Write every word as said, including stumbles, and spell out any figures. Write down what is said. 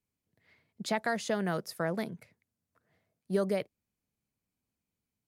Check our show notes for a link. You'll get